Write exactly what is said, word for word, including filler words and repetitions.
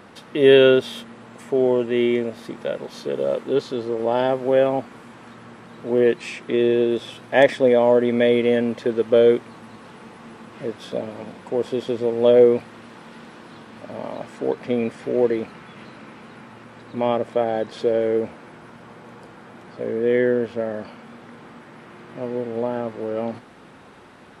is for the, let's see if that'll sit up. This is the live well, which is actually already made into the boat. It's, uh, of course, this is a low uh, fourteen forty modified. So, so there's our, our little live well.